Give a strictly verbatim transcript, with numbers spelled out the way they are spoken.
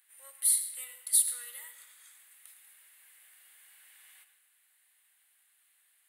Whoops, didn't destroy that.